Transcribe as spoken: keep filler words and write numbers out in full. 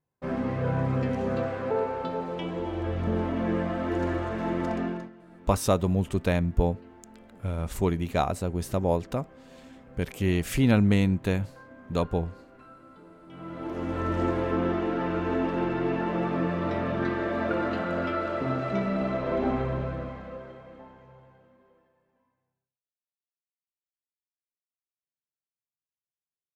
Passato molto tempo uh, fuori di casa questa volta, perché finalmente dopo